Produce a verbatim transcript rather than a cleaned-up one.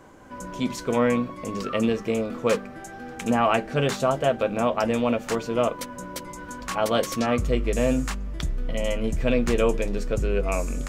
keep scoring and just end this game quick. Now, I could have shot that, but no, I didn't want to force it up. I let Snag take it in, and he couldn't get open just because of um,